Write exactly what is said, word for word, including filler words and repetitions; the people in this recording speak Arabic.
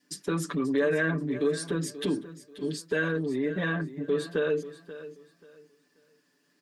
Gustas colombiana, me gustas tú. Gustas, yeah, me gustas.